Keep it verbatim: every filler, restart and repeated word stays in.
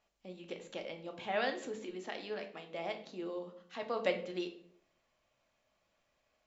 and you get scared, and your parents who sit beside you like my dad, he'll hyperventilate